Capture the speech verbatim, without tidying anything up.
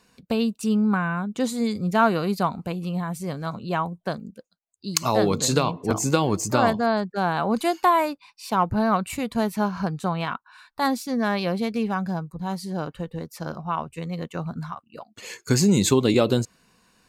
杯巾吗？就是你知道有一种杯巾它是有那种腰凳的椅凳的，哦，我知道我知道我知道对对对，我觉得带小朋友去推车很重要，但是呢有一些地方可能不太适合推推车的话，我觉得那个就很好用。可是你说的腰凳